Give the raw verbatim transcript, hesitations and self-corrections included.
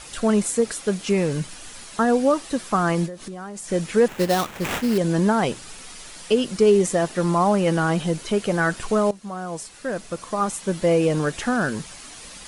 twenty-sixth of June. I awoke to find that the ice had drifted out to sea in the night. Eight days after Molly and I had taken our twelve miles trip across the bay and returned.